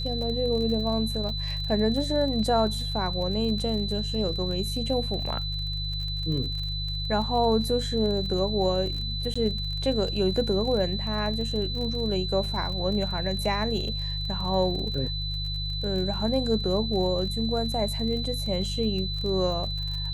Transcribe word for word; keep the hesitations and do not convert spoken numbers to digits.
天呐，这个我有点忘记了。反正就是你知道，就是法国那一阵就是有个维希政府嘛，嗯，然后就是德国，就是这个有一个德国人，他就是入住了一个法国女孩的家里，然后，呃，然后那个德国军官在参军之前是一个，